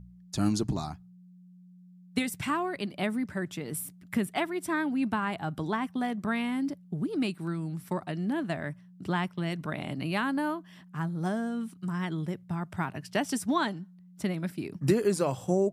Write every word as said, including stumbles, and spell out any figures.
Terms apply. There's power in every purchase, because every time we buy a Black-led brand, we make room for another Black-led brand. And y'all know I love my Lip Bar products. That's just one to name a few. There is a whole